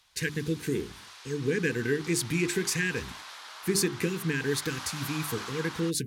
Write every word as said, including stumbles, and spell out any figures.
Technical crew. Our web editor is Beatrix Haddon. Visit gov matters dot t v for articles,